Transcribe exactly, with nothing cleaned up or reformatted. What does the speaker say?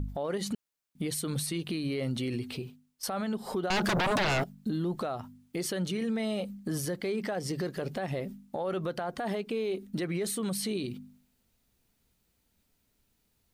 और इसने यीशु मसीह की ये अंजील लिखी। सामने खुदा का बंदा लूका इस अंजील में ज़कई का जिक्र करता है और बताता है कि जब यीशु मसीह